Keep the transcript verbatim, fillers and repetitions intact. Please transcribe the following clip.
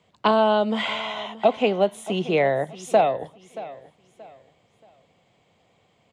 Um, okay, let's see here. So,